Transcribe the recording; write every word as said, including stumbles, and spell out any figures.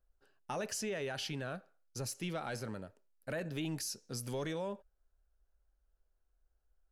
Alexia Jašina za Steva Eisermana. Red Wings zdvorilo.